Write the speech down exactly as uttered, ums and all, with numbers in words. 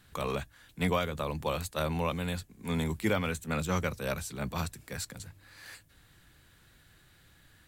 Kalle niin kuin aikataulun puolesta. Ja mulla meni niin kuin kirjaimellisesti mennä joka kerta jäädä silleen pahasti kesken se.